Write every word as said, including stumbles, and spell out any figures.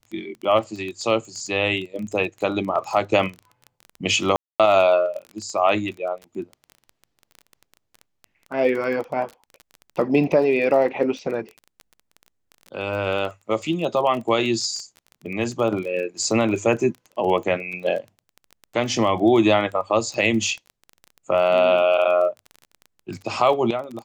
بيعرف يتصرف ازاي، امتى يتكلم مع الحكم، مش اللي هو لسه عيل يعني وكده. ايوه ايوه فاهم. طب مين تاني رايك حلو السنه دي؟ آه رافينيا طبعا كويس بالنسبة ل- للسنة اللي فاتت، هو كان كانش موجود يعني، كان خلاص هيمشي، مم. فالتحول يعني اللي